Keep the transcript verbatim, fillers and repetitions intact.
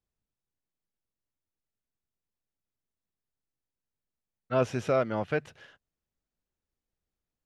Non, c'est ça, mais en fait,